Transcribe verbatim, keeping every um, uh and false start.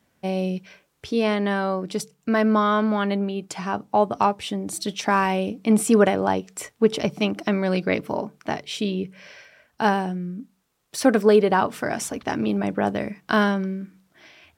a piano. Just my mom wanted me to have all the options to try and see what I liked, which I think I'm really grateful that she um, sort of laid it out for us like that, me and my brother. Um,